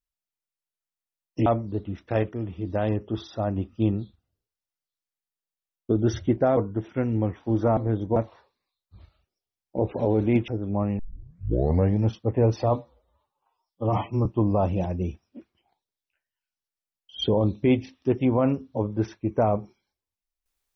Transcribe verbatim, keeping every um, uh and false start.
kitab that is titled Hidayatus Salikin. So this kitab, different malfuzat has got of our late Hazrat Maulana Yunus Patel Sahab Rahmatullahi alayhi. So on page thirty-one of this kitab,